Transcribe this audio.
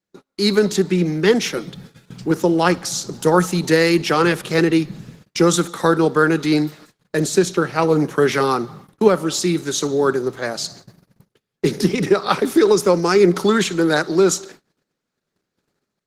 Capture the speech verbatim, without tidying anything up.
even to be mentioned with the likes of Dorothy Day, John F. Kennedy, Joseph Cardinal Bernardin, and Sister Helen Prejean, who have received this award in the past. Indeed, I feel as though my inclusion in that list